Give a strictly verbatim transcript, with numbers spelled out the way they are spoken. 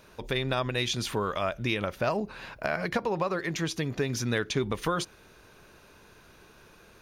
of Fame nominations for uh, the N F L. Uh, a couple of other interesting things in there, too. But first,